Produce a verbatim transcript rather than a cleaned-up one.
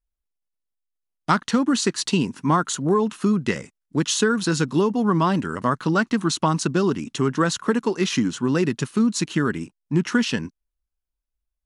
October sixteenth marks World Food Day, which serves as a global reminder of our collective responsibility to address critical issues related to food security, nutrition,